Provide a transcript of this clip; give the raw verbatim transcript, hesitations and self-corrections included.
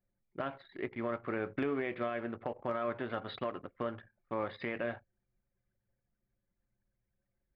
That's if you want to put a Blu-ray drive in the popcorn. Now it does have a slot at the front for a SATA.